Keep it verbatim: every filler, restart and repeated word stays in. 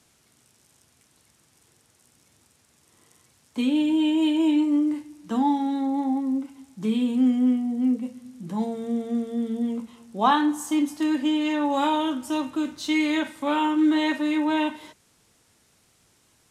Ding dong, ding dong. One seems to hear words of good cheer from everywhere.